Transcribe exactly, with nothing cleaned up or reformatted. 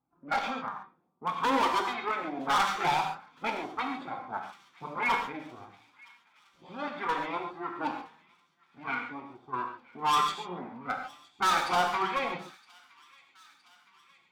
没事吧？我从我的地方里拿出来和你分享的，我没有赔钱。十九年之后，你也就是说我出名了，大家都认识。